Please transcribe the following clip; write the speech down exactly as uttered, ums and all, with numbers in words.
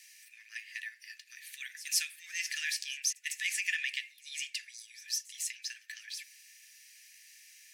for my header and my footer. And so for these color schemes, it's basically going to make it easy to reuse the same set of colors.